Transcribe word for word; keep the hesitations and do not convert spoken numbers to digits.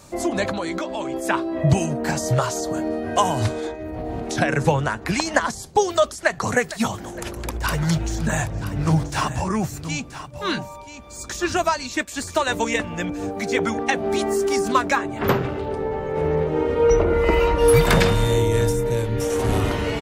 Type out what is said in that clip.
Szacunek mojego ojca. Bułka z masłem. O, czerwona glina z północnego regionu. Taniczne nuta borówki. Hmm. Skrzyżowali się przy stole wojennym, gdzie był epicki zmagania.